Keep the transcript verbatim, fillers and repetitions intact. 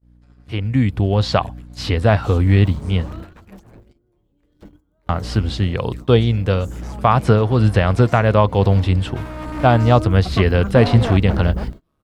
频率多少写在合约里面，啊，是不是有对应的法则或者怎样？这大家都要沟通清楚。但要怎么写的再清楚一点，可能